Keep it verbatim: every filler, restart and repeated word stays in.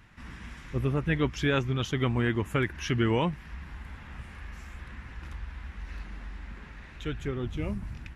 Od ostatniego przyjazdu naszego mojego felg przybyło. Ciocio rocio.